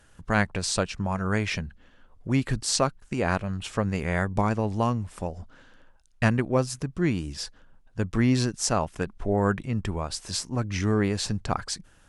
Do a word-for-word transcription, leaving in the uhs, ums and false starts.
practice such moderation, we could suck the atoms from the air by the lungful, and it was the breeze, the breeze itself that poured into us this luxurious intoxication.